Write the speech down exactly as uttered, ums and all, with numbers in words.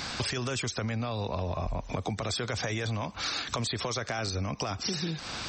fil de justament el, el, la comparació que feies, no? Com si fos a casa, no? Clar, uh-huh.